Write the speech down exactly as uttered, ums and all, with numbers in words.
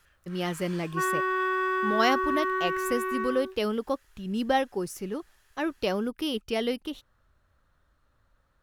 ধুনীয়া যেন লাগিছে! মই আপোনাক এক্সেছ দিবলৈ তেওঁলোকক তিনিবাৰ কৈছিলোঁ আৰু তেওঁলোকে এতিয়ালৈকে